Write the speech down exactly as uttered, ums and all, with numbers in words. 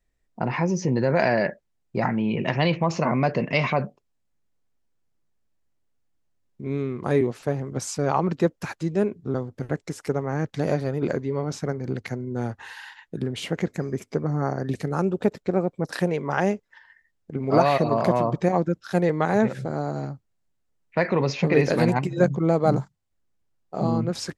انا حاسس ان ده بقى، يعني الاغاني في مصر عامه اي حد. امم ايوه فاهم، بس عمرو دياب تحديدا لو تركز كده معاه تلاقي اغانيه القديمه مثلا اللي كان، اللي مش فاكر كان بيكتبها، اللي كان عنده كاتب كده لغايه ما اتخانق معاه اه الملحن والكاتب اه بتاعه ده اتخانق معاه، اه، ف... فاكره بس مش فاكر فبقت اسمه اغانيه يعني. الجديده كلها بلح. اه مم. نفس